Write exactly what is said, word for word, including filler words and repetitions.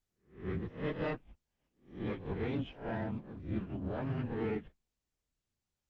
With the setup, let the range span give to one hundred